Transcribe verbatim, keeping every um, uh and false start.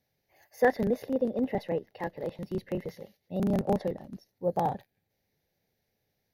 Certain misleading interest rate calculations used previously, mainly on auto loans, were barred.